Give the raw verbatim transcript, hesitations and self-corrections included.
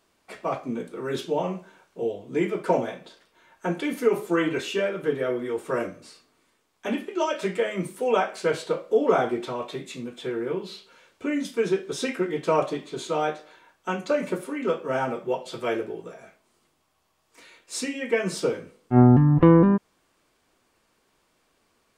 button if there is one, or leave a comment. And do feel free to share the video with your friends. And if you'd like to gain full access to all our guitar teaching materials, please visit the Secret Guitar Teacher site and take a free look round at what's available there. See you again soon.